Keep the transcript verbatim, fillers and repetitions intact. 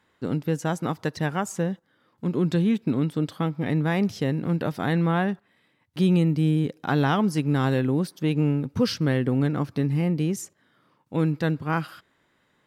Und wir saßen auf der Terrasse und unterhielten uns und tranken ein Weinchen. Und auf einmal gingen die Alarmsignale los wegen Push-Meldungen auf den Handys. Und dann brach